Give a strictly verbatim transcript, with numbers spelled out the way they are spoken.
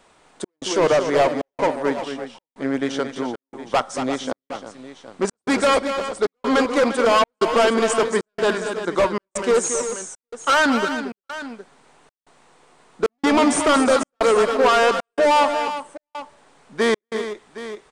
to ensure that we have more coverage in relation to vaccination. Mister Speaker, the government came to the House, the Prime Minister presented the government's case, and the minimum standards that are required for the